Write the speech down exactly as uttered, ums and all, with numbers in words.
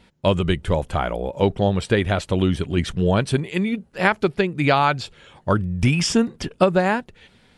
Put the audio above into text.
of the Big twelve title. Oklahoma State has to lose at least once, and, and you have to think the odds are decent of that.